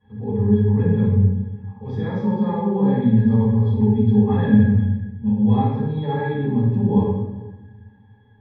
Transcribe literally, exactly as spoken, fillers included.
for the referendum. O se asa o tāua e ina tawa whakasolo pito aia mea, ma uātangi ai le matua